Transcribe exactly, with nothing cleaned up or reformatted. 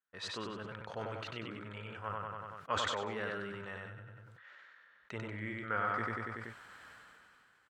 Jeg stod med den krumme kniv i den ene hånd og skovhjertet i den anden. Det nye mørke